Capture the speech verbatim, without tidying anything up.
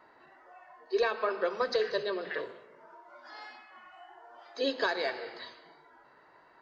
तिला आपण ब्रह्मचैतन्य म्हणतो, ती कार्यान्वित आहे.